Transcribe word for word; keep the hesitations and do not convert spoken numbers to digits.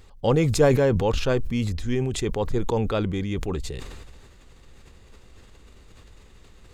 অনেক জায়গায় বর্ষায় পিচ ধুয়ে মুছে পথের কঙ্কাল বেরিয়ে পড়েছে।